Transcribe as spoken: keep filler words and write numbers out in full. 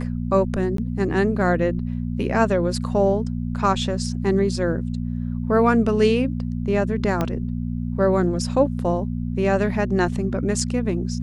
open, and unguarded, the other was cold, cautious, and reserved. Where one believed, the other doubted. Where one was hopeful, the other had nothing but misgivings.